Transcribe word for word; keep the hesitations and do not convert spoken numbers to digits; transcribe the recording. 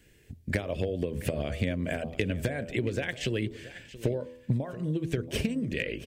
got a hold of uh, him at an event. It was actually for Martin Luther King Day.